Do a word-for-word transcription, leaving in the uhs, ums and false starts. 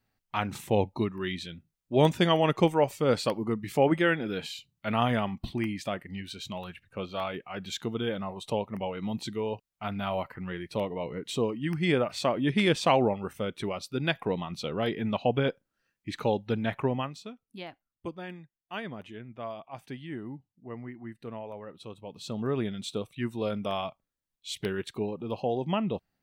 and for good reason. One thing I want to cover off first that we're good before we get into this, and I am pleased I can use this knowledge because I, I discovered it and I was talking about it months ago, and now I can really talk about it. So you hear that you hear Sauron referred to as the Necromancer, right? In The Hobbit, he's called the Necromancer. Yeah. But then I imagine that after you, when we, we've done all our episodes about the Silmarillion and stuff, you've learned that spirits go to the Hall of Mandor.